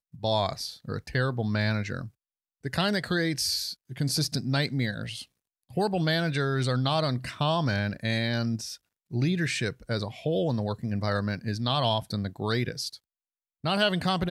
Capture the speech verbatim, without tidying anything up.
boss or a terrible manager, the kind that creates consistent nightmares. Horrible managers are not uncommon, and leadership as a whole in the working environment is not often the greatest. Not having competent